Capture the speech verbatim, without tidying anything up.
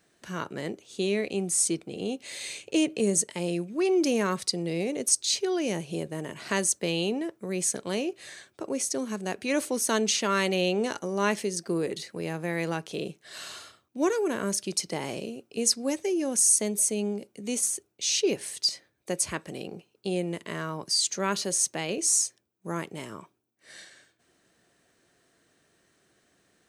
apartment here in Sydney. It is a windy afternoon. It's chillier here than it has been recently, but we still have that beautiful sun shining. Life is good. We are very lucky. What I want to ask you today is whether you're sensing this shift that's happening in our strata space right now.